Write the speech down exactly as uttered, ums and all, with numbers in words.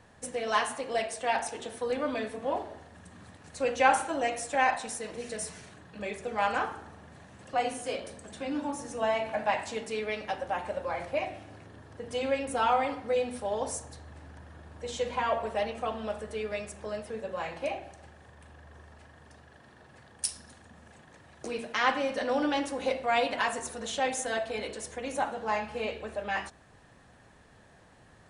The elastic leg straps, which are fully removable. To adjust the leg straps, you simply just move the runner, place it between the horse's leg and back to your D-ring at the back of the blanket. The D-rings are in reinforced. This should help with any problem of the D-rings pulling through the blanket. We've added an ornamental hip braid. As it's for the show circuit, it just pretties up the blanket with a match.